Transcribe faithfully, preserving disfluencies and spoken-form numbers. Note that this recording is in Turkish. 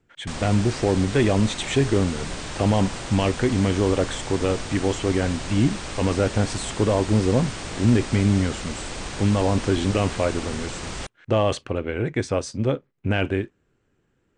Şimdi ben bu formülde yanlış hiçbir şey görmüyorum. Tamam, marka imajı olarak Skoda bir Volkswagen değil ama zaten siz Skoda aldığınız zaman bunun ekmeğini yiyorsunuz. Bunun avantajından faydalanıyorsunuz. Daha az para vererek esasında nerede